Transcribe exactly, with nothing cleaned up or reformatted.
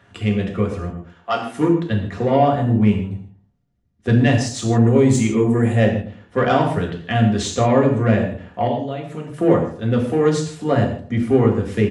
came at Guthrum, on foot and claw and wing. The nests were noisy overhead, for Alfred and the Star of Red, all life went forth, and the forest fled before the fate.